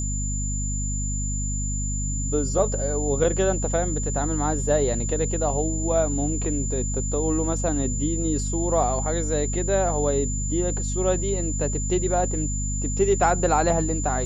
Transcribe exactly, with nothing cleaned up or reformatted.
بالظبط. وغير كده انت فاهم بتتعامل معاه ازاي، يعني كده كده هو ممكن ت- ت- تقول له مثلا اديني صورة او حاجة زي كده، هو يديلك الصورة دي، انت تبتدي بقى تم- تبتدي تعدل عليها اللي انت عايزه.